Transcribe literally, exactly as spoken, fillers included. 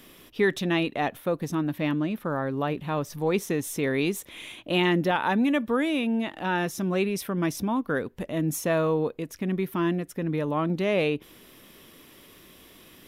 here tonight at Focus on the Family for our Lighthouse Voices series. And uh, I'm going to bring uh, some ladies from my small group. And so it's going to be fun. It's going to be a long day.